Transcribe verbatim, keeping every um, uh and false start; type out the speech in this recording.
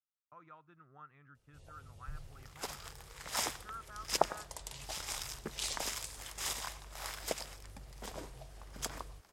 Oh, y'all didn't want Andrew Kisner in the lineup while you home. Sure about that?